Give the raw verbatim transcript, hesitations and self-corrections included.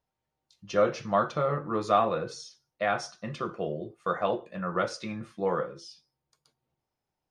Judge Marta Rosales asked Interpol for help in arresting Flores.